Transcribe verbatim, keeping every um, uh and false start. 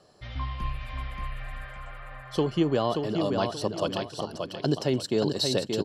So here we are so in our Microsoft project, project, and the timescale is set to